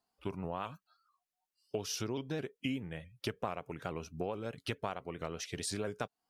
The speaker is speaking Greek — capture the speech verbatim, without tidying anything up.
τουρνουά, ο Σρούντερ είναι και πάρα πολύ καλός bowler και πάρα πολύ καλός χειριστής. Δηλαδή τα